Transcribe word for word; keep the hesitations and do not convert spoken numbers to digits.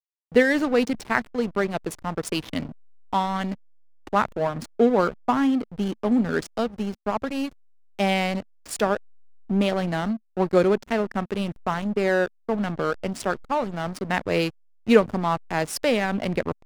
there is a way to tactfully bring up this conversation on platforms or find the owners of these properties and start mailing them, or go to a title company and find their phone number and start calling them, so that way you don't come off as spam and get